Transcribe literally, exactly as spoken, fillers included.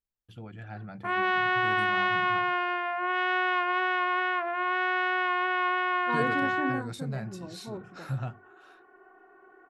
就是我觉得还是蛮推荐的，这个地方很漂亮。对对对，还有个圣诞集市。